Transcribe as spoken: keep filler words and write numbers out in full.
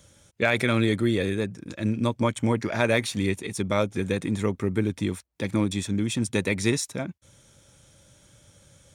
Yeah, I can only agree. uh, that, and not much more to add. Actually, it, it's about the, that interoperability of technology solutions that exist. Huh?